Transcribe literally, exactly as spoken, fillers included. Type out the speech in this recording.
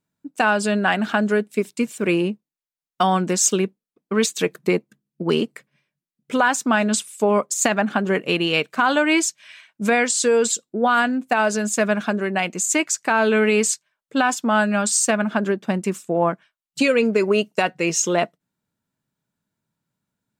one thousand nine hundred fifty-three on the sleep-restricted week, plus minus four, seven hundred eighty-eight calories versus one thousand seven hundred ninety-six calories, plus minus seven hundred twenty-four during the week that they slept.